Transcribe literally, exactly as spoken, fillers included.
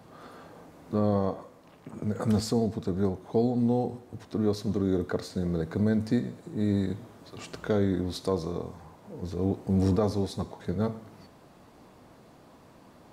Да, не, не съм употребил алкохол, но употребил съм други лекарствени медикаменти и също така и вода за, за, вода за устна кухина.